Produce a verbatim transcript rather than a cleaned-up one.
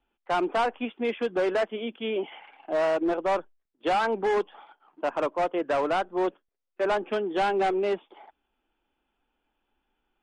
کمتر کشت میشد به علت ای که مقدار جنگ بود، تحرکات دولت بود. فعلا چون جنگ هم نیست،